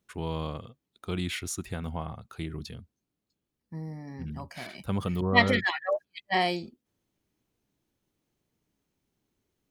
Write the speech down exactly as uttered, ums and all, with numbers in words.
说隔离十四天的话可以入境。嗯, 嗯 OK， 他们很多那这两周现在